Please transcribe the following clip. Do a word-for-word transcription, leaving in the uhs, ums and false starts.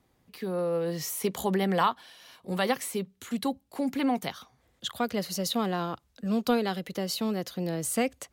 Que ces problèmes-là, on va dire que c'est plutôt complémentaire. Je crois que l'association elle a longtemps eu la réputation d'être une secte.